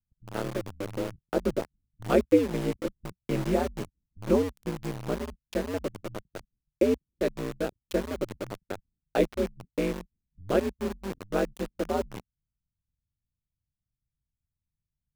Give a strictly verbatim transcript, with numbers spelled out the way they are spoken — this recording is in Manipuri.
ꯃꯥꯡꯂꯒꯗꯕ ꯑꯗꯨꯗ ꯃꯩꯇꯩ ꯃꯌꯦꯛ ꯏꯟꯗꯤꯌꯥꯒꯤ ꯂꯣꯟꯁꯤꯡꯒꯤ ꯃꯅꯨꯡ ꯆꯟꯅꯕꯒꯤꯗꯃꯛꯇ ꯑꯩꯠ ꯁꯦꯗ꯭ꯌꯨꯜꯗ ꯆꯟꯅꯕꯒꯤꯗꯃꯛꯇ ꯑꯩꯈꯣꯏꯒꯤ ꯑꯦꯝ ꯃꯅꯤꯄꯨꯔꯒꯤ ꯔꯥꯖ꯭ꯌ ꯁꯚꯥꯒꯤ